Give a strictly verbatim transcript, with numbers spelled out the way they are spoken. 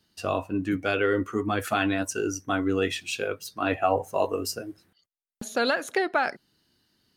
myself and do better, improve my finances, my relationships, my health, all those things. So let's go back